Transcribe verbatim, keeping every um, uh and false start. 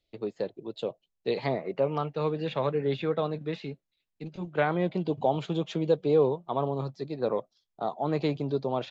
হয়েছে আর কি, বুঝছো? তো হ্যাঁ, এটা মানতে হবে যে শহরের রেশিওটা অনেক বেশি, কিন্তু গ্রামেও কিন্তু কম সুযোগ সুবিধা পেয়েও আমার মনে হচ্ছে কি ধরো আহ, অনেকেই কিন্তু তোমার